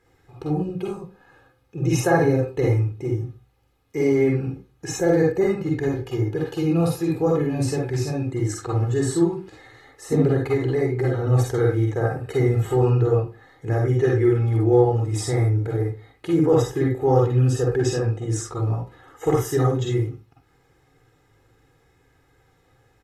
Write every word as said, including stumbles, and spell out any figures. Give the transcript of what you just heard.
appunto di stare attenti. E stare attenti perché? Perché i nostri cuori non si appesantiscono. Gesù sembra che legga la nostra vita, che in fondo è la vita di ogni uomo di sempre, che i vostri cuori non si appesantiscono. Forse oggi